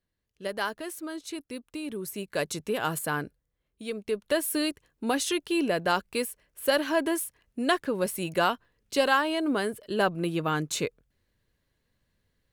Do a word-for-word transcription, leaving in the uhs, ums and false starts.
لداخس منٛز چھِ تبتی روسی کچہِ تہِ آسان یِم تبتس سۭتۍ مشرقی لداخ کِس سرحدس نکھٕ وصیح گاہ چرایَن منٛز لبنہٕ یِوان چھِ۔